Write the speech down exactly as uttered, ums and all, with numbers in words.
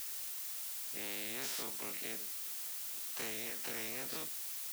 Isso, porque tem, tem